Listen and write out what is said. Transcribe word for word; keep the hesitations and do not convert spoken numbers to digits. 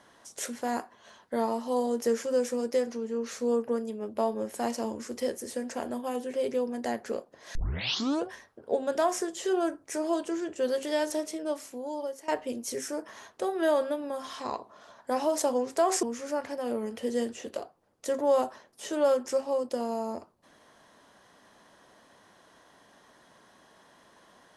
吃饭。然后结束的时候，店主就说：“如果你们帮我们发小红书帖子宣传的话，就可以给我们打折。”我们当时去了之后，就是觉得这家餐厅的服务和菜品其实都没有那么好。然后小红书当时小红书上看到有人推荐去的，结果去了之后的。